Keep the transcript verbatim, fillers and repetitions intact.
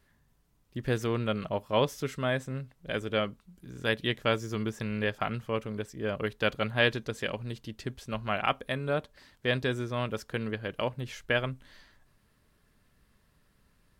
die Person dann auch rauszuschmeißen. Also da seid ihr quasi so ein bisschen in der Verantwortung, dass ihr euch daran haltet, dass ihr auch nicht die Tipps nochmal abändert während der Saison. Das können wir halt auch nicht sperren.